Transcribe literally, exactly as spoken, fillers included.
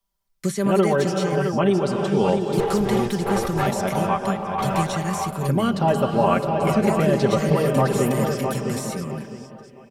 Possiamo In other vederci words, assieme. money was a tool Il contenuto di questo manoscritto ti piacerà to monetize the sicuramente blog. We took e advantage of affiliate marketing. che ti appassiona.